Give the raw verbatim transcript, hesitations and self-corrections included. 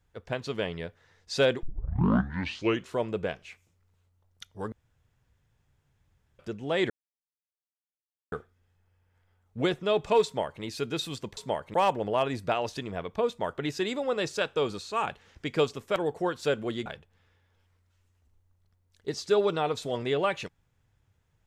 of Pennsylvania, said, slate from the bench. We're later with no postmark. And he said this was the postmark. Problem, a lot of these ballots didn't even have a postmark. But he said even when they set those aside, because the federal court said, well, you died, it still would not have swung the election.